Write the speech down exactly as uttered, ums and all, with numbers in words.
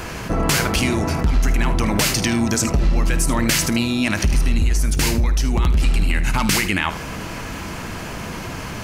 Grab a pew, I'm freaking out, don't know what to do. There's an old war vet snoring next to me, and I think he's been here since World War Two. I'm peeking here, I'm wigging out.